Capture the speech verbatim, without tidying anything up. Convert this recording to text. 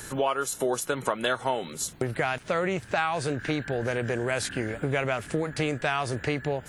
Waters forced them from their homes. We've got thirty thousand people that have been rescued. We've got about fourteen thousand people